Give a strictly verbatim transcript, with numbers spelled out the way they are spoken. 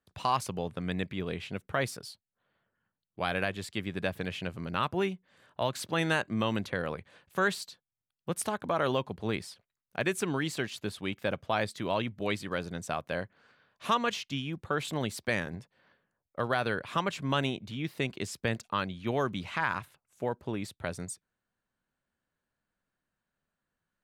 possible the manipulation of prices. Why did I just give you the definition of a monopoly? I'll explain that momentarily. First, let's talk about our local police. I did some research this week that applies to all you Boise residents out there. How much do you personally spend, or rather, how much money do you think is spent on your behalf for police presence?